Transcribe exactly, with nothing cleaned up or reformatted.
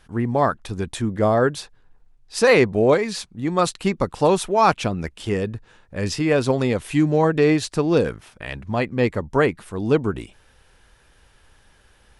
remarked to the two guards, "Say, boys, you must keep a close watch on the kid, as he has only a few more days to live and might make a break for liberty."